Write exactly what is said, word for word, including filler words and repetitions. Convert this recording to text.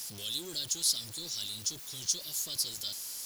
बॉलिवूडाच्यो सामक्यो हालींच्यो खंयच्यो अफवा चलतात?